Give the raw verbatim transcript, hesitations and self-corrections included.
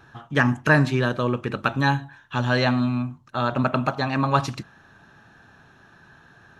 yang tren sih atau lebih tepatnya hal-hal yang eh, tempat-tempat yang emang wajib